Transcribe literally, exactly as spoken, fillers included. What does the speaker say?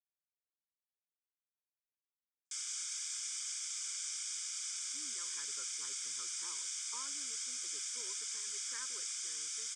You know how to book flights and hotels. All you're missing is a tool to plan the travel experiences